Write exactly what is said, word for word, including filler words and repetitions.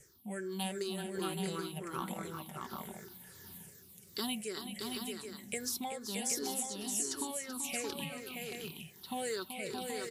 We're never going to be a problem. And again, and again, in small doses, it's totally okay. Totally okay. Totally okay.